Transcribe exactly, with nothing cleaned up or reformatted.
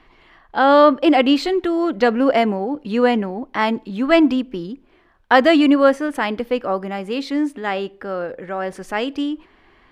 Um, in addition to W M O, U N O, and U N D P, other universal scientific organizations like uh, Royal Society,